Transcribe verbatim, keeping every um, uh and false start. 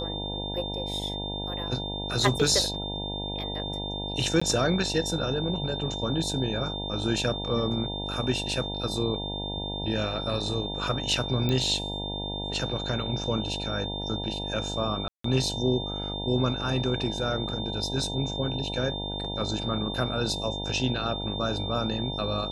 und britisch, oder Also hat sich das bis geändert? Ich würde sagen, bis jetzt sind alle immer noch nett und freundlich zu mir, ja. Also ich habe, ähm, habe ich, ich habe, also, ja, also habe ich habe noch nicht, ich habe noch keine Unfreundlichkeit wirklich erfahren. Also nichts, wo, wo man eindeutig sagen könnte, das ist Unfreundlichkeit. Also ich meine, man kann alles auf verschiedene Arten und Weisen wahrnehmen, aber